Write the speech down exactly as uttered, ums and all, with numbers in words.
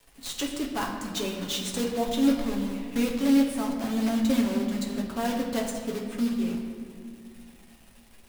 It drifted back to Jane as she stood watching the pony hurtling itself down the mountain road until the cloud of dust hid it from view.